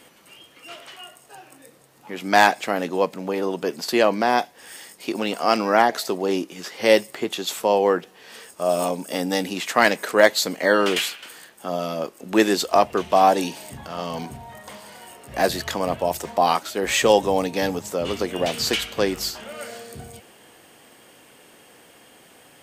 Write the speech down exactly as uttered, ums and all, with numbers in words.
Here's Matt trying to go up and wait a little bit. And see how Matt, he, when he unracks the weight, his head pitches forward, um, and then he's trying to correct some errors uh, with his upper body um, as he's coming up off the box. There's Scholl going again with, uh, looks like around six plates.